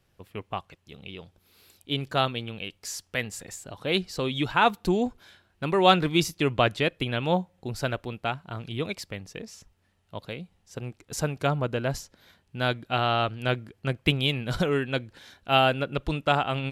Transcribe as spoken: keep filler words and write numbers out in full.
of your pocket, yung iyong income and yung expenses. Okay? So you have to, number one, revisit your budget. Tingnan mo kung saan napunta ang iyong expenses. Okay? San, san ka madalas nag, uh, nag, nagtingin or nag, uh, napunta ang